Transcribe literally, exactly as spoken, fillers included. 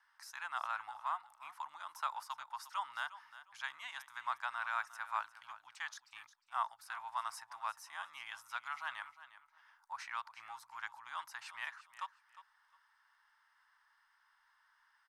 Syrena alarmowa informująca osoby postronne, że nie jest wymagana reakcja walki lub ucieczki, a obserwowana sytuacja nie jest zagrożeniem. Ośrodki mózgu regulujące śmiech to